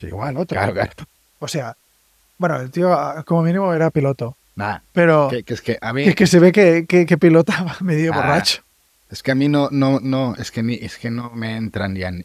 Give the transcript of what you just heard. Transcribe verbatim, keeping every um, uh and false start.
Igual, otro. Claro, claro. O sea, bueno, el tío como mínimo era piloto. Nah, pero que, que es que a mí... Es que se ve que, que, que pilotaba medio nah, borracho. Es que a mí no, no, no, es que, ni, es que no me entran ya